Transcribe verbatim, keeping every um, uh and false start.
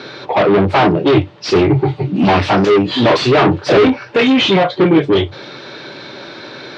quite a young family. Yeah. See, my family, not so young. So they usually have to come with me.